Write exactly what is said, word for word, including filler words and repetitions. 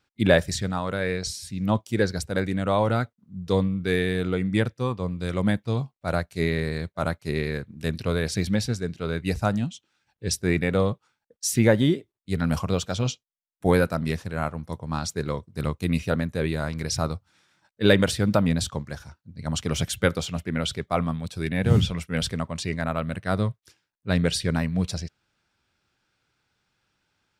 Y la decisión ahora es, si no quieres gastar el dinero ahora, ¿dónde lo invierto? ¿Dónde lo meto? Para que, para que dentro de seis meses, dentro de diez años, este dinero siga allí y en el mejor de los casos pueda también generar un poco más de lo, de lo que inicialmente había ingresado. La inversión también es compleja. Digamos que los expertos son los primeros que palman mucho dinero, son los primeros que no consiguen ganar al mercado. La inversión hay muchas